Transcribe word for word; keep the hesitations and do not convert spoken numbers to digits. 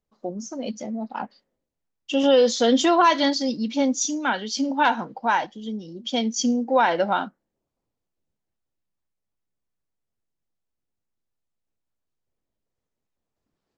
红色那件叫啥？就是神区画卷是一片轻嘛，就轻快很快，就是你一片轻怪的话，